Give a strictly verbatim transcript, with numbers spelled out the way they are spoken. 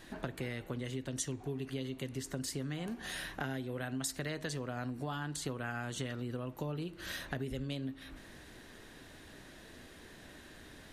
perquè quan hi hagi atenció al públic hi hagi aquest distanciament, eh, hi haurà mascaretes, hi haurà guants, hi haurà gel hidroalcohòlic, evidentment